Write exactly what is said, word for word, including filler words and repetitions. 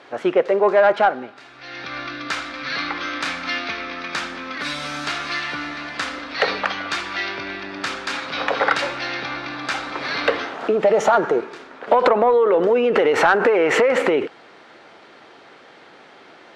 Así que tengo que agacharme. Interesante. Otro módulo muy interesante es este.